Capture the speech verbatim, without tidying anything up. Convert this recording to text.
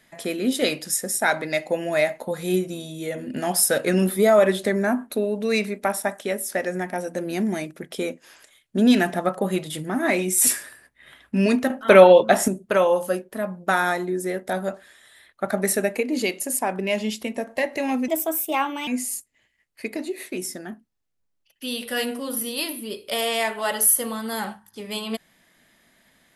Aquele jeito, você sabe, né? Como é a correria. Nossa, eu não vi a hora de terminar tudo e vir passar aqui as férias na casa da minha mãe, porque, menina, tava corrido demais. Muita prova, Ah, assim, prova e trabalhos, e eu tava com a cabeça daquele jeito, você sabe, né? A gente tenta até ter uma vida vida social, mas mais. Fica difícil, né? fica, inclusive, é, agora essa semana que vem